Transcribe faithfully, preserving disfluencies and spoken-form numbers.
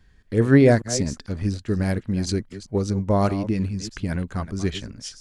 Every accent of his dramatic music was embodied in his piano compositions.